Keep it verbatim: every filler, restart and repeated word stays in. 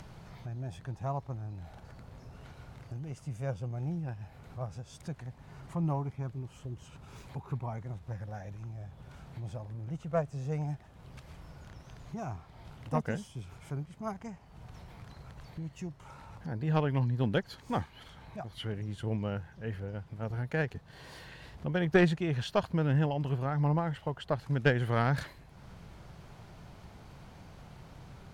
mij mensen kunt helpen en de meest diverse manieren waar ze stukken voor nodig hebben of soms ook gebruiken als begeleiding om er zelf een liedje bij te zingen. Ja, dat okay. is dus filmpjes maken, YouTube. Ja, die had ik nog niet ontdekt. Nou, ja. Dat is weer iets om uh, even naar te gaan kijken. Dan ben ik deze keer gestart met een heel andere vraag, maar normaal gesproken start ik met deze vraag.